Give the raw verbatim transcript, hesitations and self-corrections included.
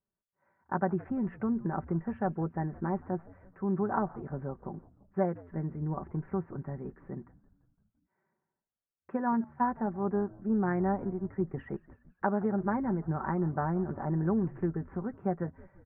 Aber die vielen Stunden auf dem Fischerboot seines Meisters tun wohl auch ihre Wirkung, selbst wenn sie nur auf dem Fluss unterwegs sind. Killorns Vater wurde, wie meiner, in den Krieg geschickt. Aber während meiner mit nur einem Bein und einem Lungenflügel zurückkehrte,